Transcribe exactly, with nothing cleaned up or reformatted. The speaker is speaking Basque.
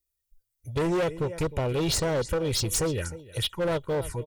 Bediako Kepa Leiza etorri zitzaidan, eskolako